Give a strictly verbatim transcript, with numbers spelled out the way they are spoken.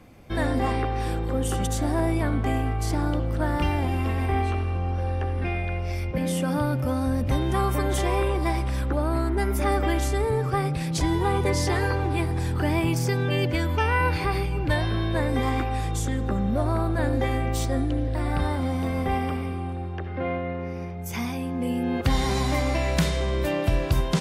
或许这样比较快。你说过等到风吹来，我们才会释怀，迟来的想念会像一片花海，慢慢来，时光落满了尘埃，才明白。